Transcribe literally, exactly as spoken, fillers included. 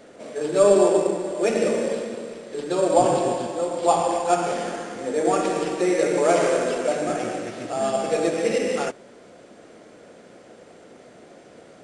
There's no window. There's no watches, no clock, nothing. You know, they want you to stay there forever and spend money. Uh, because it's hidden time.